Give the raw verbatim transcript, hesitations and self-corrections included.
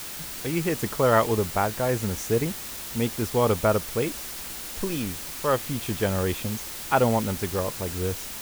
Are you here to clear out all the bad guys in the city? Make this world a better place? Please, for our future generations, I don't want them to grow up like this.